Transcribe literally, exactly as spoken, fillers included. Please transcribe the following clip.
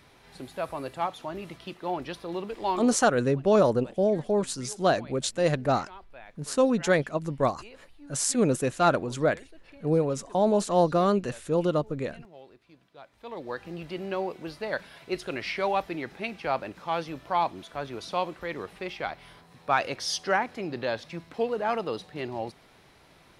some stuff on the top, so I need to keep going just a little bit longer. On the Saturday, they boiled an old horse's leg, which they had got, and so we drank of the broth as soon as they thought it was ready. And when it was almost all gone, they filled it up again. If you've got filler work and you didn't know it was there, it's going to show up in your paint job and cause you problems, cause you a solvent creator or a fisheye. By extracting the dust, you pull it out of those pinholes.